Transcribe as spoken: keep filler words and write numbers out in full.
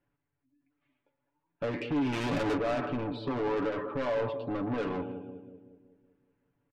A key and a Viking sword are crossed in the middle.